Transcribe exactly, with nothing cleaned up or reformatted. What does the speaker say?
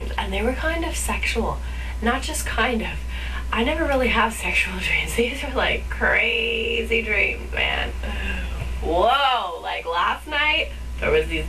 And they were kind of sexual. Not just kind of. I never really have sexual dreams. These are like crazy dreams, man. Whoa, like last night there was these